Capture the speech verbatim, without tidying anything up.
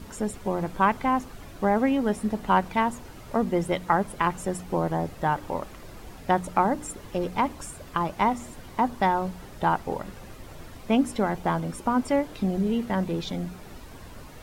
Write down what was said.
Access Florida podcast wherever you listen to podcasts or visit arts access florida dot org. That's arts, A X I S F L dot org. Thanks to our founding sponsor, Community Foundation.